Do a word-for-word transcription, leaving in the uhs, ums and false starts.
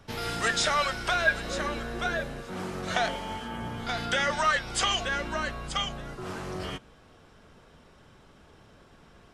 Rich Homie, baby. Rich Homie, baby. That right, too. That right, too.